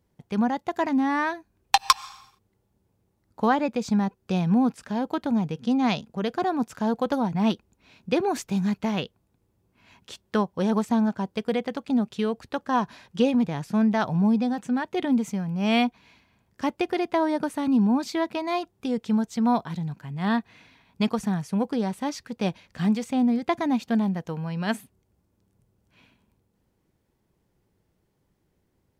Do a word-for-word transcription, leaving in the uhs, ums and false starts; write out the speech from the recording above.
ってもらったからな。壊れてしまってもう使うことができない。これからも使うことはない。でも捨てがたい。きっと親御さんが買ってくれた時の記憶とかゲームで遊んだ思い出が詰まってるんですよね。買ってくれた親御さんに申し訳ないっていう気持ちもあるのかな。猫さんはすごく優しくて感受性の豊かな人なんだと思います。